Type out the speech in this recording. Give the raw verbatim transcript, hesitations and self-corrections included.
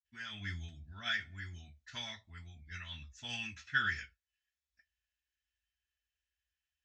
Well, we will write, we will talk, we will get on the phone, period.